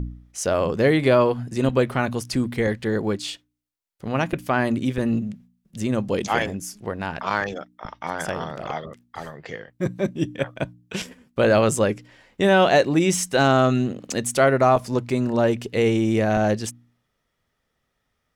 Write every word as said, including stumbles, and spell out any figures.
So there you go, Xenoblade Chronicles two character, which from what I could find, even Xenoblade fans I, were not I I I, I, I don't I don't care. Yeah. But I was like, you know, at least um, it started off looking like a uh, just